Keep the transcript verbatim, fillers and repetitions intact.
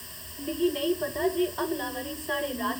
मिगी नहीं पता जे हमलावरी साढ़े राज